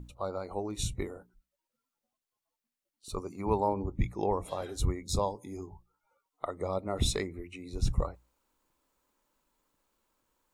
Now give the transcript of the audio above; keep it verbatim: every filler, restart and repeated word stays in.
by thy Holy Spirit, so that you alone would be glorified as we exalt you, our God and our Savior, Jesus Christ.